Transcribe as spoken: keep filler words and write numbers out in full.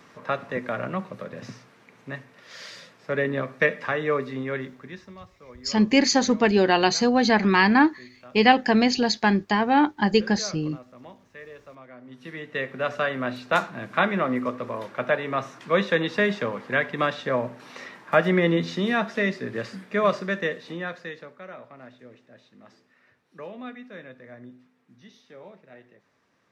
経ってからのことです。ね。それによって太陽神よりクリスマスを Sentir-se superior a la seva germana era el que més l'espantava a dir que sí. 導いてくださいました神の御言葉を語ります。ご一緒に聖書を開きましょう。はじめに新約聖書です。今日はすべて新約聖書からお話をいたします。ローマ人への手紙じゅっ章を開いて